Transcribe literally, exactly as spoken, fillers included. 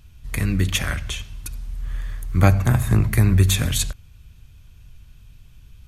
can be charged, but nothing can be charged.